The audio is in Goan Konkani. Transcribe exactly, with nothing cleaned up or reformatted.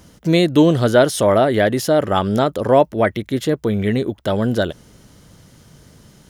मे दोन हजार सोळा ह्या दिसा रामनाथ रोप वाटिकेचें पैंगीणी उक्तावण जालें.